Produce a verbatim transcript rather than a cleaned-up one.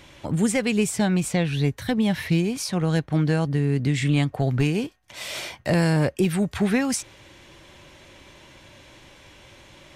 Vous avez laissé un message, vous avez très bien fait, sur le répondeur de, de Julien Courbet. Euh, et vous pouvez aussi...